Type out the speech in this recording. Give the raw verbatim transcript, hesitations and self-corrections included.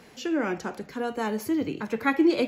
sugar on top to cut out that acidity. After cracking the egg